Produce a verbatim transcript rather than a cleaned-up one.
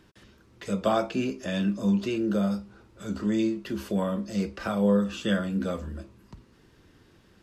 Kibaki and Odinga agreed to form a power-sharing government.